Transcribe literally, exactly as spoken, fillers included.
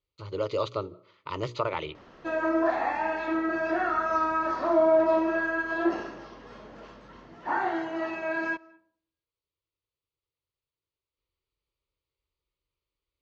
افتح دلوقتي اصلا على الناس تتفرج عليه.